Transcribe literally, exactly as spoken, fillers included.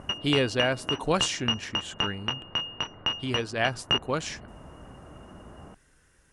He has asked the question, she screamed. He has asked the question.